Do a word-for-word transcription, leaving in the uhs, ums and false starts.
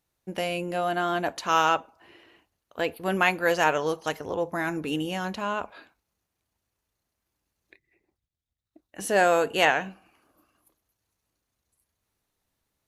thing going on up top. Like when mine grows out, it'll look like a little brown beanie on top. So yeah,